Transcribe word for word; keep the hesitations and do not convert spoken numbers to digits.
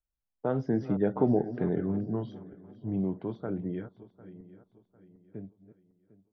tan sencilla como tener unos minutos al día